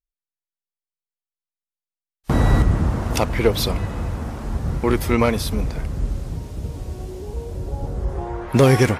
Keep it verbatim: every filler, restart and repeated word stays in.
다 필요 없어. 우리 둘만 있으면 돼. 너에게로.